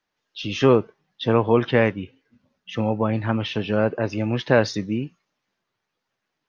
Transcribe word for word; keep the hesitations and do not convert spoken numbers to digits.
چی شد؟ چرا هول کردی؟ شما با این همه شجاعت از یه موش ترسیدی؟